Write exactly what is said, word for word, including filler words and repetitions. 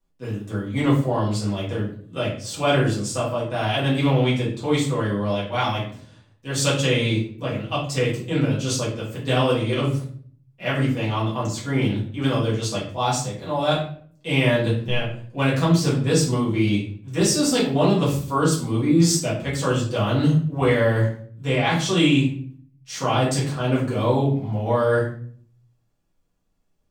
their, their uniforms and like their like sweaters and stuff like that. And then even when we did Toy Story, we were like, wow, like there's such a like an uptick in the just like the fidelity of everything on on screen, even though they're just like plastic and all that. And yeah, when it comes to this movie, this is like one of the first movies that Pixar's done where they actually tried to kind of go more